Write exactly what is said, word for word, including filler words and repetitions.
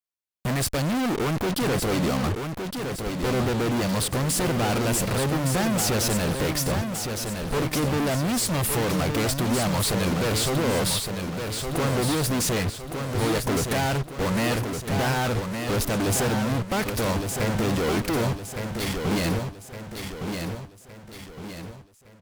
en español o en cualquier otro idioma, pero deberíamos conservar las redundancias en el texto, porque de la misma forma que estudiamos en el verso dos, cuando Dios dice, voy a colocar, poner, dar o establecer un pacto entre yo y tú, bien, bien,